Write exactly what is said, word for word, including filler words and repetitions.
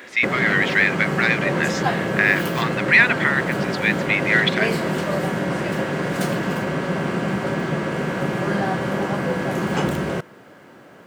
See by Irish Rail about rowdiness uh, on the Brianna Parkins is with me, the Irish Times.